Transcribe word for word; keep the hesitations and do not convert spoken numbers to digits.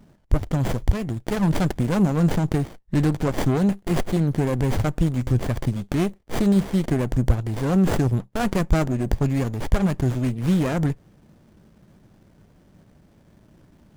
portant sur près de quarante-cinq mille hommes en bonne santé. Le docteur Sloan estime que la baisse rapide du taux de fertilité signifie que la plupart des hommes seront incapables de produire des spermatozoïdes viables